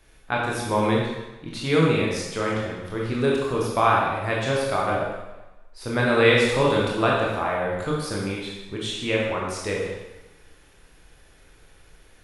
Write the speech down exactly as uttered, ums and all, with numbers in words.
At this moment, Eteoneus joined him, for he lived close by and had just got up. So Menelaus told him to light the fire and cook some meat, which he at once did.